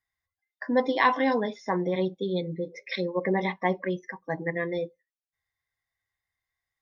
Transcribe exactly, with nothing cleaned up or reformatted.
Comedi afreolus am ddireidi yn fyd criw o gymeriadau brith gogledd Meirionnydd.